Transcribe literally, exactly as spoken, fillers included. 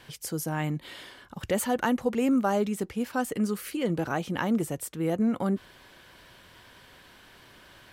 zu sein. Auch deshalb ein Problem, weil diese P F A S in so vielen Bereichen eingesetzt werden und